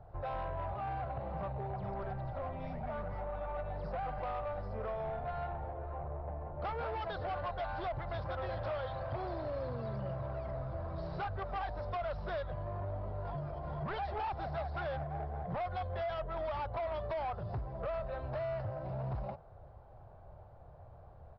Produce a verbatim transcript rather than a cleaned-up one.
I told you wouldn't tell me. Sacrifice it all. Can we want this one from the T O P, Mister D J? Boom. Sacrifice is not a sin. Rituals is a sin. Problem there everywhere. I call on God. Problem there.